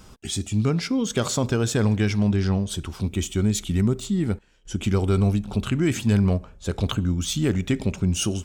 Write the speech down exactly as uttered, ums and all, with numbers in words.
Et c'est une bonne chose, car s'intéresser à l'engagement des gens, c'est au fond questionner ce qui les motive, ce qui leur donne envie de contribuer, et finalement, ça contribue aussi à lutter contre une source